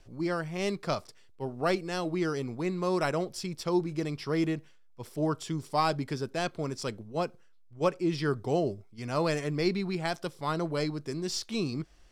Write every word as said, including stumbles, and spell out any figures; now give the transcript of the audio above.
We are handcuffed. But right now we are in win mode. I don't see Toby getting traded before two five because at that point it's like, what what is your goal? You know, and, and maybe we have to find a way within the scheme